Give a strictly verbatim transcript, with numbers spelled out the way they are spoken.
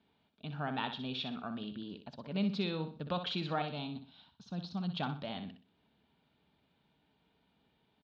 in her imagination, or maybe, as we'll get into, the book she's writing. So I just want to jump in.